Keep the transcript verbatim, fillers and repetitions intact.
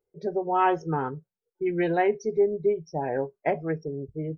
To the wise man, he related in detail everything he had